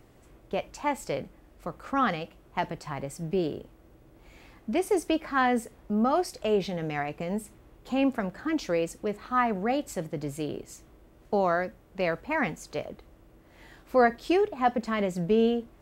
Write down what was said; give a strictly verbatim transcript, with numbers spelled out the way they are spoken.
get tested for chronic hepatitis B. This is because most Asian Americans came from countries with high rates of the disease, or their parents did. For acute hepatitis B,